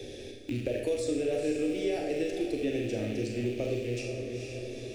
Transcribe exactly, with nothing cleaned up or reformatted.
Il percorso della ferrovia è del tutto pianeggiante, sviluppato principalmente